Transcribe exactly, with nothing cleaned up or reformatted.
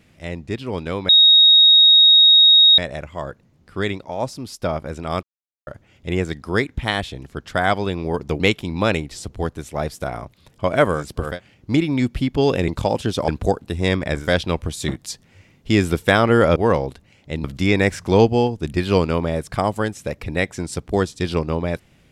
and digital nomad at heart, creating awesome stuff as an entrepreneur, and he has a great passion for traveling, work, the making money to support this lifestyle. However, meeting new people and in cultures are important to him as professional pursuits. He is the founder of World and of D N X Global, the Digital Nomads Conference that connects and supports digital nomads.